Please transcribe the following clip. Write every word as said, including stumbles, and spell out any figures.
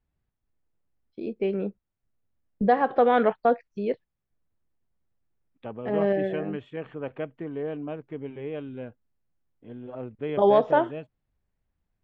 في ايه تاني؟ دهب طبعا رحتها كتير. طب رحت شرم آه. الشيخ، ركبت اللي هي المركب اللي هي ال- الأرضية بتاعتها غواصة. ازاز؟